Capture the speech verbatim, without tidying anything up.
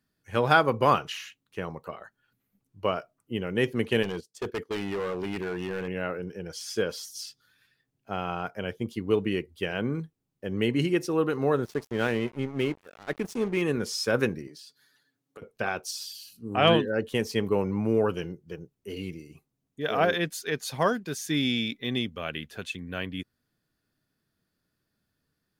he'll have a bunch, Cale Makar. But, you know, Nathan MacKinnon is typically your leader year in and year out in, in assists. Uh, and I think he will be again. And maybe he gets a little bit more than sixty-nine. He, he may, I could see him being in the seventies. But that's I, don't, I can't see him going more than, than eighty. Yeah, I, it's it's hard to see anybody touching ninety.